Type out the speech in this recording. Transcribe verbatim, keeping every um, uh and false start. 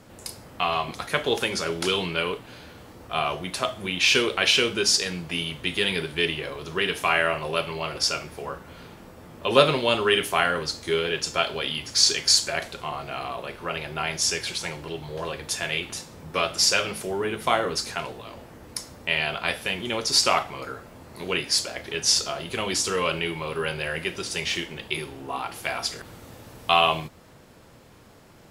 Um, a couple of things I will note. Uh, we we show I showed this in the beginning of the video. The rate of fire on eleven one and a seven four. eleven one rate of fire was good. It's about what you'd expect on uh, like running a nine six or something a little more like a ten eight. But the seven four rate of fire was kind of low. And I think, you know, it's a stock motor. What do you expect? It's uh, you can always throw a new motor in there and get this thing shooting a lot faster. Um,